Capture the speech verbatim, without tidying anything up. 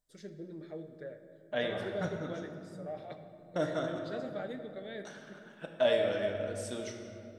السوشيال بيند المحاوط بتاعي. طبعا ايوه. سيبك من الكواليتي الصراحه. يعني مش هصرف عليكم كمان. ايوه ايوه السوشيال.